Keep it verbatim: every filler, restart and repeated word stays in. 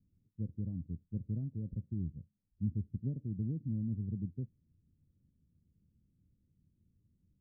четвертій ранку. З четвертій ранку я працюю вже. Тому що з четвертої до восьмої я можу зробити те,